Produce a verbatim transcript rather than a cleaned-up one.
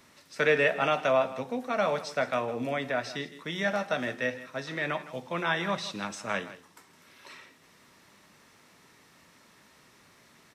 それであなたはどこから落ちたかを思い出し、悔い改めて初めの行いをしなさい。